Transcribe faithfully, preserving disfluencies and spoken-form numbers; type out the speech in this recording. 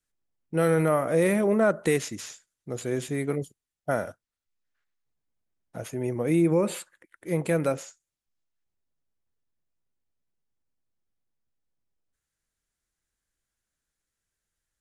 No, no, no, es una tesis. No sé si conoces. Ah, así mismo. ¿Y vos en qué andas?